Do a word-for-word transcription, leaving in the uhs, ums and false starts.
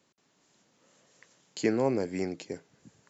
кино новинки